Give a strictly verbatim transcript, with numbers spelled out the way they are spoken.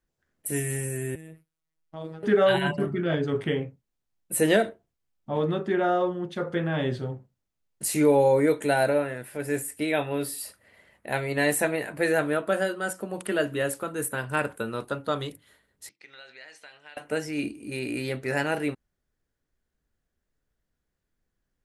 Sí. ¿A vos no te hubiera dado mucha Ah, pena eso o qué? señor, ¿A vos no te hubiera dado mucha pena eso? sí, obvio, claro, eh, pues es que digamos, a mí una vez, a mí, pues a mí me pasa es más como que las viejas cuando están hartas, no tanto a mí, sí que no, las viejas están hartas y, y, y empiezan a rimar.